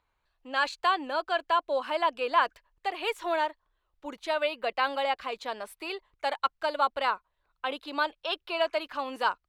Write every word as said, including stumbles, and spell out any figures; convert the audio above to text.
नाश्ता न करता पोहायला गेलात तर हेच होणार. पुढच्या वेळी गटांगळ्या खायच्या नसतील तर अक्कल वापरा आणि किमान एक केळं तरी खाऊन जा.